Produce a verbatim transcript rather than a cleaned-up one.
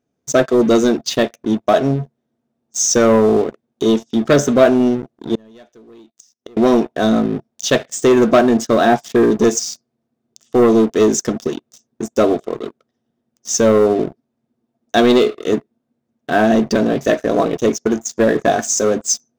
cycle doesn't check the button. So if you press the button, you know, you have to wait. It won't um, check the state of the button until after this for loop is complete, this double for loop. So, I mean, it, it I don't know exactly how long it takes, but it's very fast, so it's